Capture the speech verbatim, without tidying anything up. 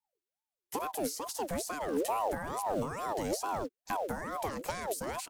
Get up to sixty percent return burns Memorial Day sale at burn dot com slash